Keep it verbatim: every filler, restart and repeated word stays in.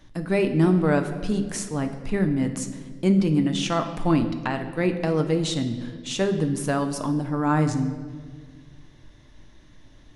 A great number of peaks like pyramids, ending in a sharp point at a great elevation, showed themselves on the horizon.